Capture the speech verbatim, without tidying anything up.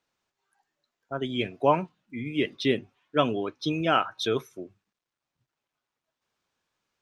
他的眼光与远见让我惊讶折服